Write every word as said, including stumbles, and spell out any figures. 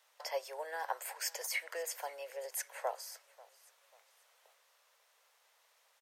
Bataillone am Fuß des Hügels von Neville's Cross.